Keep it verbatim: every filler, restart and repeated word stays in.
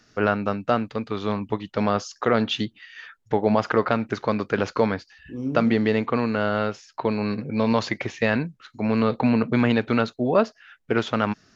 ablandan tanto, entonces son un poquito más crunchy, un poco más crocantes cuando te las comes. También Mm, vienen con unas, con un, no, no sé qué sean, son como uno, como uno- imagínate unas uvas, pero son amarillas